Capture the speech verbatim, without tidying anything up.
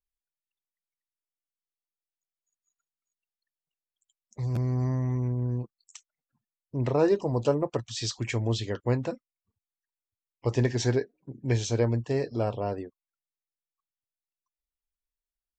Mm, radio como tal no, pero pues si escucho música, ¿cuenta? ¿O tiene que ser necesariamente la radio?